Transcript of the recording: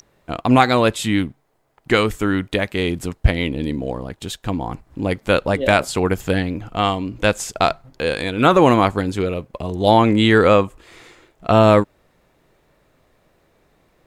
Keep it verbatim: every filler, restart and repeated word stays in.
I'm not going to let you go through decades of pain anymore. Like, just come on. Like that, like yeah. that sort of thing. Um, that's, uh, and another one of my friends who had a, a long year of, uh,